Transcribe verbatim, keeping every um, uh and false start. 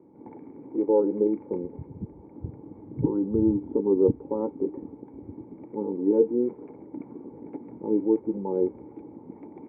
we've already made some, removed some of the plastic around the edges. I'll be working my